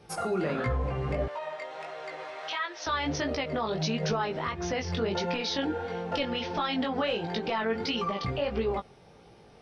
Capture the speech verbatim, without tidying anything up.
Schooling. Can science and technology drive access to education? Can we find a way to guarantee that everyone